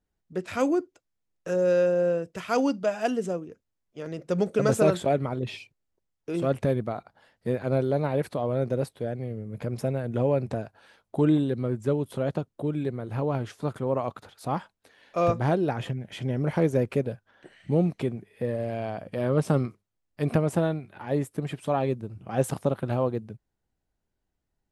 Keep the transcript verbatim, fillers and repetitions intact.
بتحود أه تحود بأقل زاوية. يعني انت ممكن طب بسألك مثلا سؤال معلش، ايه. سؤال تاني بقى. يعني انا اللي انا عرفته او انا درسته يعني من كام سنة، اللي هو انت كل ما بتزود سرعتك كل ما الهواء هيشفطك لورا اكتر، صح؟ طب اه هل عشان عشان يعملوا حاجة زي كده ممكن آه يعني مثلا انت مثلا عايز تمشي بسرعة جدا وعايز تخترق الهواء جدا،